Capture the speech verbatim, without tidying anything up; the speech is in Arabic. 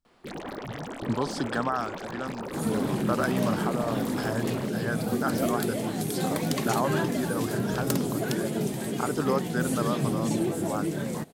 بص، الجامعة تقريبا تعتبر أي مرحلة في حياتي هي تكون أحسن واحدة فيهم بصراحة، لعوامل كتير أوي. يعني حاسس كنت عارف اللي هو كبرنا بقى خلاص، وبعدين